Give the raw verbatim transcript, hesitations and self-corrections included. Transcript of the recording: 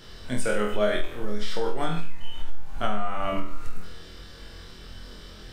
instead of like a really short one. Um,